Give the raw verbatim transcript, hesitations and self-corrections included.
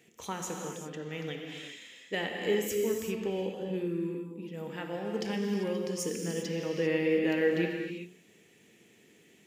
classical Tantra mainly, that is for people who, you know, have all the time in the world to sit and meditate all day, that are deep